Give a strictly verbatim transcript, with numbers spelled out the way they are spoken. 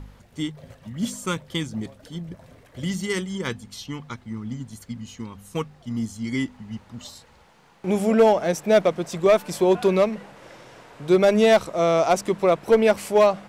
te huit cent quinze mètres cubes, plusieurs lits addiction ak yon lit distribution en fonte qui mesurait huit pouces. Nous voulons un SNEP à Petit Goâve qui soit autonome, de manière euh, à ce que pour la première fois,